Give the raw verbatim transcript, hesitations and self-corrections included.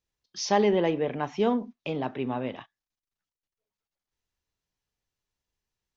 Sale de la hibernación en la primavera.